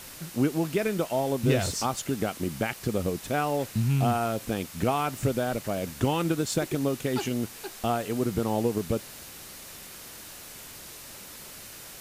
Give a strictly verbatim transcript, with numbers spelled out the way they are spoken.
We, we'll get into all of this. Yes. Oscar got me back to the hotel. Mm-hmm. Uh, thank God for that. If I had gone to the second location, uh, it would have been all over. But